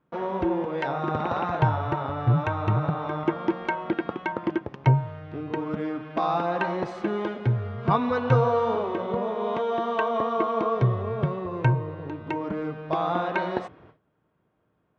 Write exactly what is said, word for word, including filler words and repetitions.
गुर पारस हम लोग, गुर पारस